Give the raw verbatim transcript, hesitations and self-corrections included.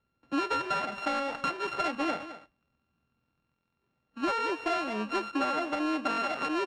You don't know, so I'm just gonna do it. You can say, just know when you do it, when you